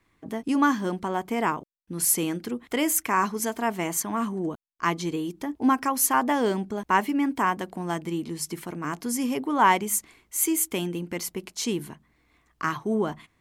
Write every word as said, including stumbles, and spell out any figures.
e uma rampa lateral. No centro, três carros atravessam a rua. À direita, uma calçada ampla, pavimentada com ladrilhos de formatos irregulares, se estende em perspectiva. A rua